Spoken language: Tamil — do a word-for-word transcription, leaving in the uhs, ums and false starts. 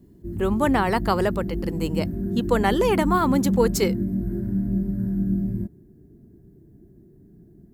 ரொம்ப நாளா கவலைப்பட்டுட்டு இருந்தீங்க, இப்போ நல்ல இடமா அமைஞ்சு போச்சு.